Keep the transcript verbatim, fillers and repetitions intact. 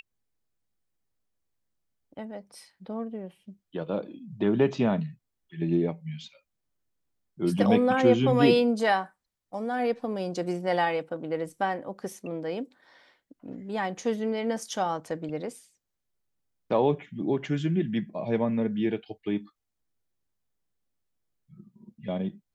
Evet, doğru diyorsun. Ya da devlet yani belediye yapmıyorsa. İşte Öldürmek bir onlar çözüm değil. yapamayınca, onlar yapamayınca biz neler yapabiliriz? Ben o kısmındayım. Yani çözümleri nasıl çoğaltabiliriz? Ya o, o çözüm değil. Bir hayvanları bir yere toplayıp yani